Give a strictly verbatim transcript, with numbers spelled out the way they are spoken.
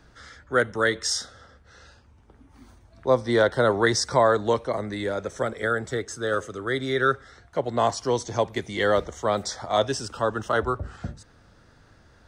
red brakes. Love the uh, kind of race car look on the uh, the front air intakes there for the radiator. A couple nostrils to help get the air out the front. Uh, this is carbon fiber.